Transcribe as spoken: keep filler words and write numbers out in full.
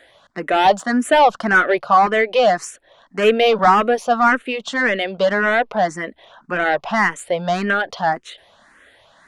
The gods themselves cannot recall their gifts. They may rob us of our future and embitter our present, but our past they may not touch.